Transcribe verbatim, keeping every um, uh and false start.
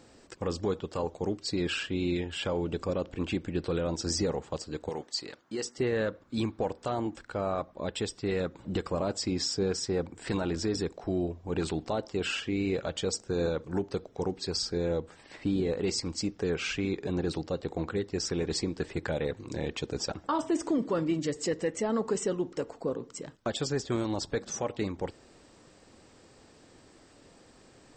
război total corupției și și-au declarat principiul de toleranță zero față de corupție. Este important ca aceste declarații să se finalizeze cu rezultate și această luptă cu corupție să fie resimțită și în rezultate concrete, să le resimtă fiecare cetățean. Astăzi cum convingeți cetățeanul că se luptă cu corupția? Acesta este un aspect foarte important